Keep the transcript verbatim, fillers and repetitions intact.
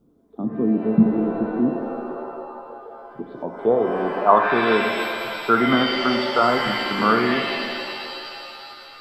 Council, you both ready to proceed? Okay, we've allocated thirty minutes for each side. Mister Murray